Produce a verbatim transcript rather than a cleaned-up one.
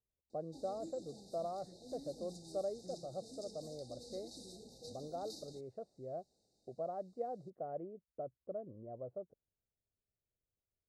पञ्चाशदुत्तराष्टशतोत्तरैकसहस्रतमे वर्षे बङ्गाल्प्रदेशस्य उपराज्याधिकारी तत्र न्यवसत्।